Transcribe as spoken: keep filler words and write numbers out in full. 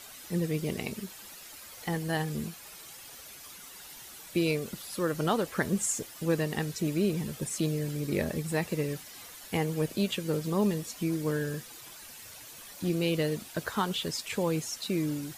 in the beginning, and then being sort of another prince within M T V, kind of the senior media executive. And with each of those moments, you were, you made a, a conscious choice to